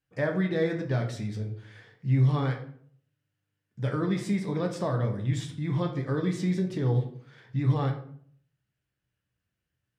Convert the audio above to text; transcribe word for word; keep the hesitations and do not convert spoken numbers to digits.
Every day of the duck season, you hunt the early season. Okay, let's start over. You you hunt the early season teal. You hunt